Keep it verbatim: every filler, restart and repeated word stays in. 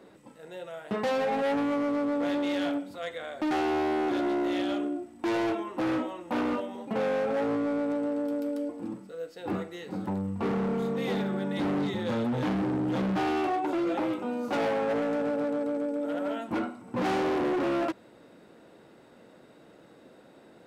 and then I right me up. So I got up and down, normal, normal, normal. So that sounds like this. Still, when they hear the